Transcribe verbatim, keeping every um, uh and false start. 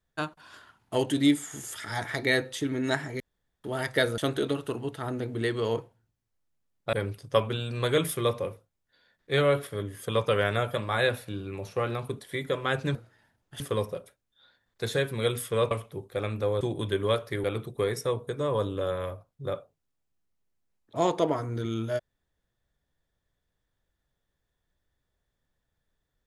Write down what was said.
او تضيف ح- حاجات، تشيل منها حاجات، وهكذا عشان تقدر تربطها عندك بالاي بي اي. فهمت. طب المجال فلاتر، ايه رايك في الفلاتر؟ يعني انا كان معايا في المشروع اللي انا كنت فيه كان معايا اتنين فلاتر. انت شايف مجال الفلاتر والكلام دوت سوقه دلوقتي وجالته كويسه وكده ولا لا؟ اه طبعا ال-